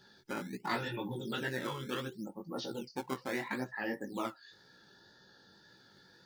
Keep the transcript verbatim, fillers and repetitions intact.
فبتعلي المجهود البدني قوي لدرجة انك متبقاش قادر تفكر في اي حاجة في حياتك بقى.